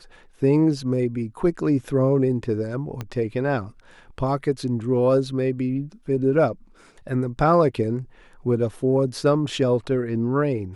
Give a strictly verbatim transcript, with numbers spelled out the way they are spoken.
Things may be quickly thrown into them or taken out. Pockets and drawers may be fitted up, and the palanquin would afford some shelter in rain.